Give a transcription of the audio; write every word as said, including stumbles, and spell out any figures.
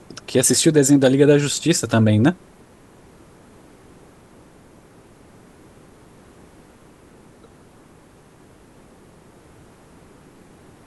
que assistiu o desenho da Liga da Justiça também, né?